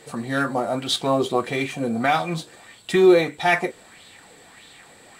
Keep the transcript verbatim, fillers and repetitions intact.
from here at my undisclosed location in the mountains to a packet